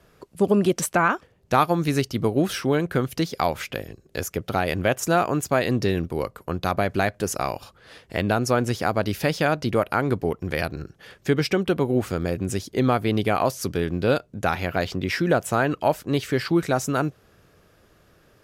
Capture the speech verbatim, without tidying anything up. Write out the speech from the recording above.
Worum geht es da? Darum, wie sich die Berufsschulen künftig aufstellen. Es gibt drei in Wetzlar und zwei in Dillenburg und dabei bleibt es auch. Ändern sollen sich aber die Fächer, die dort angeboten werden. Für bestimmte Berufe melden sich immer weniger Auszubildende, daher reichen die Schülerzahlen oft nicht für Schulklassen an